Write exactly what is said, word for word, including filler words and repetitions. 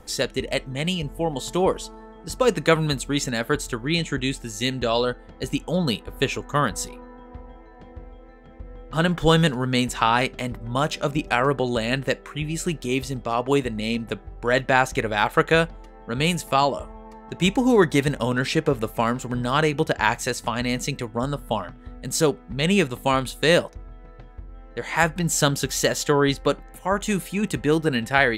accepted at many informal stores, despite the government's recent efforts to reintroduce the Zim dollar as the only official currency. Unemployment remains high, and much of the arable land that previously gave Zimbabwe the name the breadbasket of Africa remains fallow. The people who were given ownership of the farms were not able to access financing to run the farm, and so many of the farms failed. There have been some success stories, but far too few to build an entire